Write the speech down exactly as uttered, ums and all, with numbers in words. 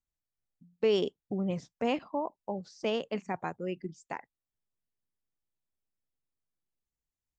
B, un espejo o C, el zapato de cristal.